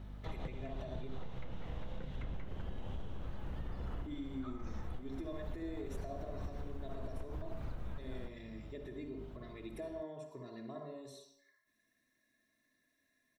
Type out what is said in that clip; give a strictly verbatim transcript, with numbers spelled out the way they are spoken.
que tengan también. Y, y últimamente he estado trabajando en una plataforma, eh, ya te digo, con americanos, con alemanes,